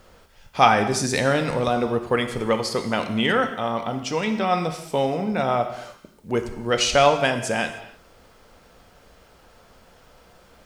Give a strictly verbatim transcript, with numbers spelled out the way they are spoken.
Hi, this is Aaron Orlando reporting for the Revelstoke Mountaineer. Um, I'm joined on the phone uh, with Rachelle Van Zandt.